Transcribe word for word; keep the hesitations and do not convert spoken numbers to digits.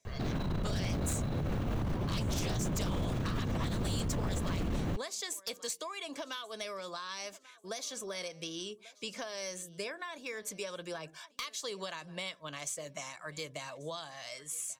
but I just don't. I kind of lean towards like, let's just, if the story didn't come out when they were alive, let's just let it be, because they're not here to be able to be like, actually what I meant when I said that or did that was